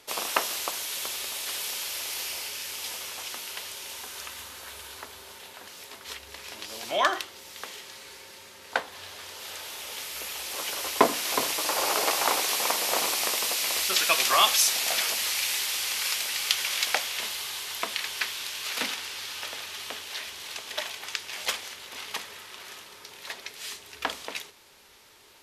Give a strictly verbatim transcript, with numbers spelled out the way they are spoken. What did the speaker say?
A little more. Just a couple drops.